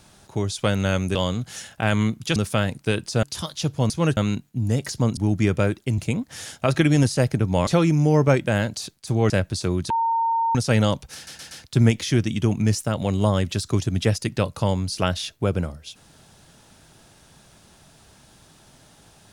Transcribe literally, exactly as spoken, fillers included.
Of course, when um, they're on, um, just the fact that uh, touch upon one of um, next month will be about inking. That's going to be on the second of March. I'll tell you more about that towards episodes. I'm going to sign up to make sure that you don't miss that one live. Just go to majestic dot com slash webinars.